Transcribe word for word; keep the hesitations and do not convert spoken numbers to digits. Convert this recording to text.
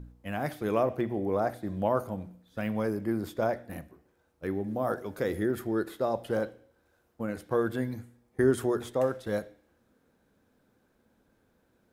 And actually, a lot of people will actually mark them same way they do the stack tamper. They will mark, okay, here's where it stops at when it's purging, here's where it starts at.